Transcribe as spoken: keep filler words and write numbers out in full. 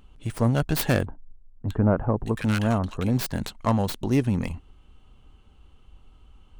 He flung up his head and could not help looking around for an instant, almost believing me.